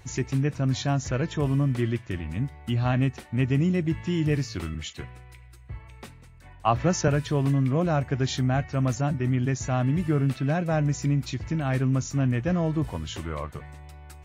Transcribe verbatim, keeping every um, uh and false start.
setinde tanışan Saraçoğlu'nun birlikteliğinin, ihanet nedeniyle bittiği ileri sürülmüştü. Afra Saraçoğlu'nun rol arkadaşı Mert Ramazan Demir'le samimi görüntüler vermesinin çiftin ayrılmasına neden olduğu konuşuluyordu.